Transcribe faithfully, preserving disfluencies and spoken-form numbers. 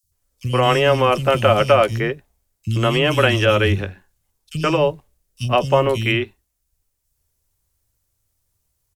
ਪੁਰਾਣੀਆਂ ਇਮਾਰਤਾਂ ਢਾਹ ਢਾਹ ਕੇ ਨਵੀਆਂ ਬਣਾਈ ਜਾ ਰਹੀ ਹੈ। ਚਲੋ ਆਪਾਂ ਨੂੰ ਕੀ,